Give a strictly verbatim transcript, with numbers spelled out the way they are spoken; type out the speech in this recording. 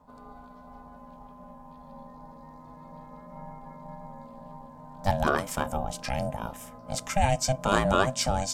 The life I've always dreamed of is created by my choice.